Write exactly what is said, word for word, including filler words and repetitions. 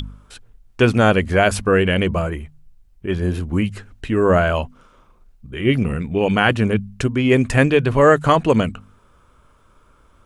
does not exasperate anybody. It is weak, puerile. The ignorant will imagine it to be intended for a compliment.